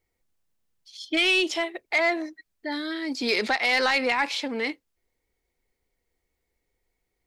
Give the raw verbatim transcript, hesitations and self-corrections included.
Gente, é, é verdade. Vai- É live action, né?